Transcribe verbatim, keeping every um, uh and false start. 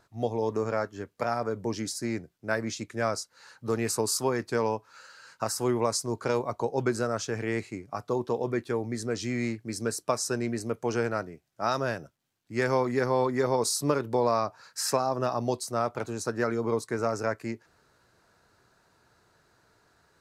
mohlo odohrať, že práve Boží syn, najvyšší kňaz, doniesol svoje telo a svoju vlastnú krv ako obeť za naše hriechy. A touto obeťou my sme živí, my sme spasení, my sme požehnaní. Amen. Jeho, jeho, jeho smrť bola slávna a mocná, pretože sa diali obrovské zázraky.